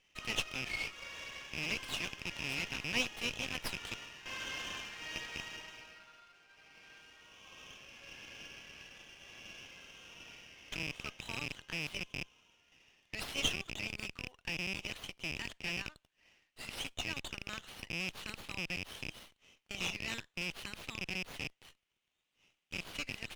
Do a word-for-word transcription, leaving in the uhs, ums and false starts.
Lecture proposée par Maïté et Matsuki. Pour reprendre un zéro, le séjour de Inigo à l'université d'Alcala se situe entre mars mille cinq cent vingt-six et juin mille cinq cent vingt-sept. Il s'exerce